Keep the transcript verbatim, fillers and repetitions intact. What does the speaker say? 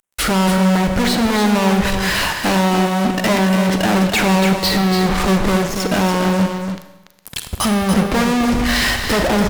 from my personal life, um, and I try to focus um, on the point that I